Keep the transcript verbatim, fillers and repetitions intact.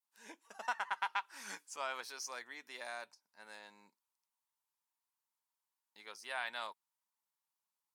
So I was just like, read the ad, and then he goes, yeah, I know.